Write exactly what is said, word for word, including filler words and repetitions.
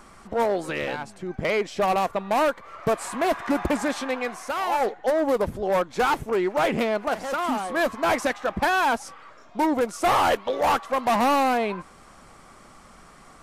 Rolls in. Pass to Page, shot off the mark, but Smith, good positioning inside. Oh, over the floor, Joffrey, right hand, left Ahead side. To Smith, nice extra pass. Move inside, blocked from behind.